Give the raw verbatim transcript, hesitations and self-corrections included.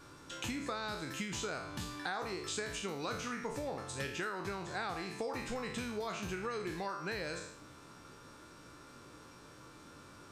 Q five and Q seven. Audi Exceptional Luxury Performance at Gerald Jones Audi, forty twenty-two Washington Road in Martinez.